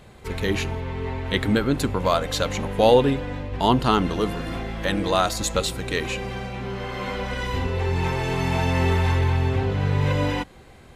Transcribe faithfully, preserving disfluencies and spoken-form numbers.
A commitment to provide exceptional quality, on-time delivery, and glass to specification.